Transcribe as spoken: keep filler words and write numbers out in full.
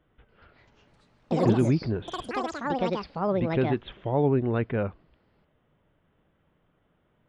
It's a weakness. Because it's following because like a... it's following like a...